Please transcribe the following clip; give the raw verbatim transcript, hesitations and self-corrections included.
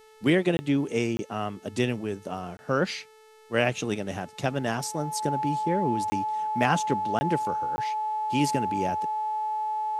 We are going to do a um, a dinner with uh, Hirsch. We're actually going to have Kevin Aslan's going to be here, who is the master blender for Hirsch. He's going to be at the